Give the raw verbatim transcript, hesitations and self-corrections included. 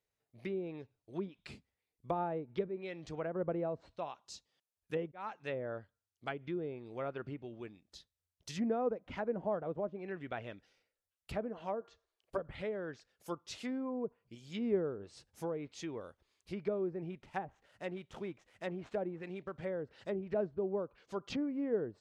being weak, by giving in to what everybody else thought. They got there by doing what other people wouldn't. Did you know that Kevin Hart, I was watching an interview by him, Kevin Hart prepares for two years for a tour. He goes and he tests and he tweaks and he studies and he prepares and he does the work for two years